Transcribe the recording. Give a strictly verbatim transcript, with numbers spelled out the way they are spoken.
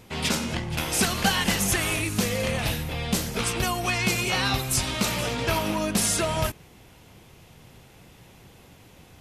Somebody save me. There's no way out. I know what's on.